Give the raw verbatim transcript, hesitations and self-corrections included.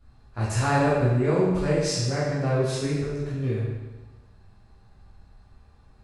I tied up in the old place and reckoned I would sleep in the canoe.